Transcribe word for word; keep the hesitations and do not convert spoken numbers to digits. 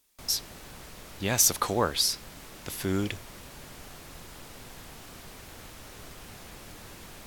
Yes, of course. The food.